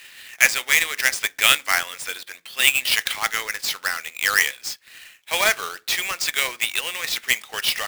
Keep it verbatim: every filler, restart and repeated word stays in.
as a way to address the gun violence that has been plaguing Chicago and its surrounding areas. However, two months ago, the Illinois Supreme Court struck